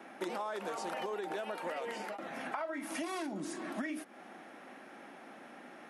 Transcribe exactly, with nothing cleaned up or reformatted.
behind this, including Democrats. I refuse. Re-